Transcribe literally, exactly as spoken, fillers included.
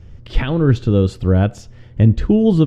counters to those threats, and tools